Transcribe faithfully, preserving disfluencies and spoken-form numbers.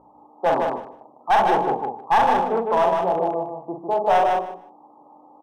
चलो अब देखो हम इसे सॉल्व करेंगे किसके साथ,